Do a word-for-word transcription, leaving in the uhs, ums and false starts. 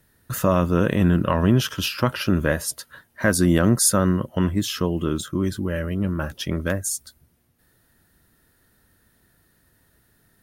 A father in an orange construction vest has a young son on his shoulders who is wearing a matching vest.